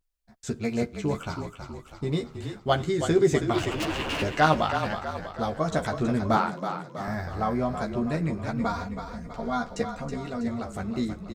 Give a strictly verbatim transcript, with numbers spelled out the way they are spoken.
ศึกเล็กๆชั่วคราวทีนี้วันที่ซื้อไปสิบบาทเหลือเก้าบาทเราก็จะขาดทุนหนึ่งบาทเรายอมขาดทุนได้ หนึ่งพัน บาทเพราะว่าเจ็บเท่านี้เรายังหลับฝันดี